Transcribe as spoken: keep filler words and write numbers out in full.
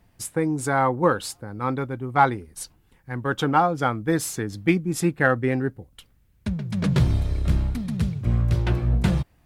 Things are worse than under the Duvaliers. I'm Bertrand Miles, and this is B B C Caribbean Report.